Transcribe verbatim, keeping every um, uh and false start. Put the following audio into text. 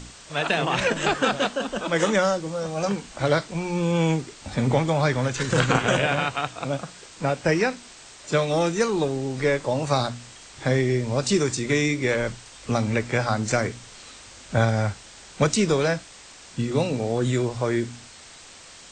咪真係話，唔係咁樣啊！咁啊，我諗係啦，嗯，用廣東可以講得清楚啲嘅，係咪？嗱，第一就我一路嘅講法係我知道自己嘅能力嘅限制，誒、呃，我知道咧，如果我要去